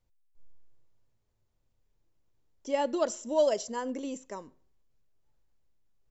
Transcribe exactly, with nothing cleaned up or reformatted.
теодор сволочь на английском